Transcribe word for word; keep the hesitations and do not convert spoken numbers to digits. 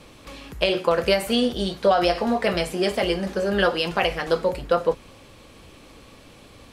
el corte así y todavía como que me sigue saliendo, entonces me lo voy emparejando poquito a poco.